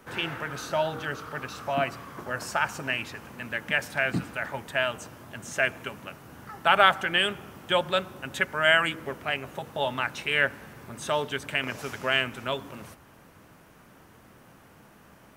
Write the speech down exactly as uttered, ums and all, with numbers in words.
Thirteen British soldiers, British spies, were assassinated in their guest houses, their hotels in South Dublin. That afternoon, Dublin and Tipperary were playing a football match here when soldiers came into the ground and opened